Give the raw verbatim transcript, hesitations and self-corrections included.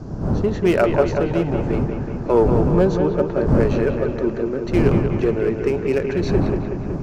Since we are constantly moving, our movements would apply pressure onto the material, generating electricity.